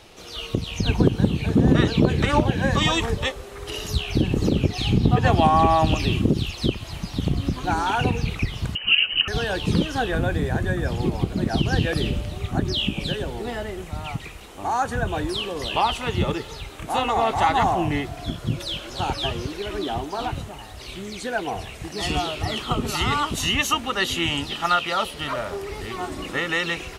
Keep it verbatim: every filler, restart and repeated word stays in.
哎呦哎呦哎！没得王八的，那个这个要经常钓了的，他就要哦，这个要不来钓的，他就不该要哦。没要的啊，拉起来嘛有了，拉起来就要的，只要那个架架红的，哈，哎，你那个要嘛了，提起来嘛，技技术不得行，你看那标识的了，来来来来。